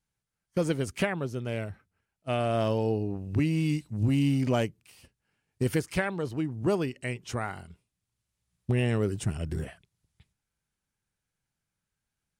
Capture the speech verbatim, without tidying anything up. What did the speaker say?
because if it's cameras in there, uh, we we like if it's cameras, we really ain't trying. We ain't really trying to do that.